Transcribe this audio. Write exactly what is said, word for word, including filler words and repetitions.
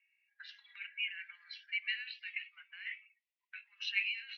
es convertiren en les primeres d'aquest metall aconseguides